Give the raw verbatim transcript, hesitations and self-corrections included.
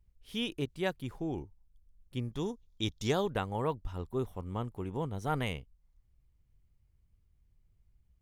সি এতিয়া কিশোৰ কিন্তু এতিয়াও ডাঙৰক ভালকৈ সন্মান কৰিব নাজানে।